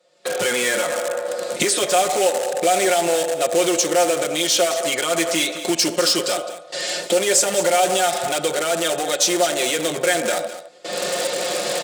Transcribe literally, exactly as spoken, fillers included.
premijera. Isto tako planiramo na području grada Drniša i graditi kuću pršuta. To nije samo gradnja, nadogradnja, obogaćivanje jednog brenda.